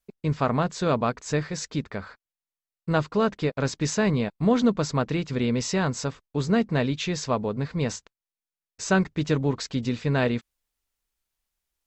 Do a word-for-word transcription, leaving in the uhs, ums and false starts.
информацию об акциях и скидках. На вкладке «Расписание» можно посмотреть время сеансов, узнать наличие свободных мест. Санкт-Петербургский дельфинарий